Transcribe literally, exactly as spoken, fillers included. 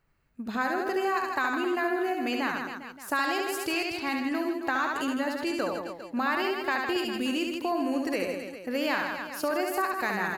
ᱵᱷᱟᱨᱚᱛ ᱨᱮᱭᱟᱜ ᱛᱟᱢᱤᱞᱱᱟᱲᱩ ᱨᱮ ᱢᱮᱱᱟᱜ ᱥᱟᱞᱮᱢ ᱥᱴᱮᱴ ᱦᱮᱱᱰᱞᱩᱢ ᱛᱟᱸᱛ ᱤᱱᱰᱟᱥᱴᱨᱤ ᱫᱚ ᱢᱟᱨᱮᱱ ᱠᱟᱹᱴᱤᱡ ᱵᱤᱨᱤᱫ ᱠᱚ ᱢᱩᱫᱽᱨᱮ ᱨᱮᱭᱟᱜ ᱥᱚᱨᱮᱥᱟᱜ ᱠᱟᱱᱟ ᱾